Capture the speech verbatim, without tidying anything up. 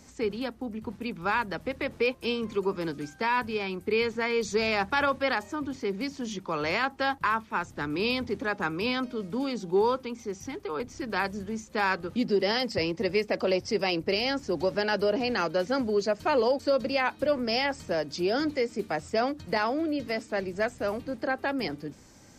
parceria público-privada, P P P, entre o governo do estado e a empresa Egea para a operação dos serviços de coleta, afastamento e tratamento do esgoto em sessenta e oito cidades do estado. E durante a entrevista coletiva à imprensa, o governador Reinaldo Azambuja falou sobre a promessa de antecipação da universalização do tratamento.